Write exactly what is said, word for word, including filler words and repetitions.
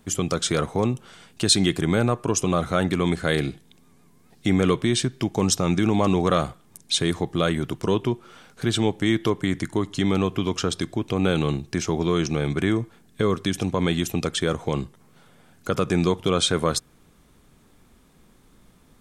των ταξιαρχών και συγκεκριμένα προς τον Αρχάγγελο Μιχαήλ. Η μελοποίηση του Κωνσταντίνου Μανουγρά σε ήχο πλάγιο του πρώτου χρησιμοποιεί το ποιητικό κείμενο του δοξαστικού των Ένων της ογδόης Νοεμβρίου, εορτής των Παμεγίστων Ταξιαρχών. Κατά την δόκτωρα Σεβαστή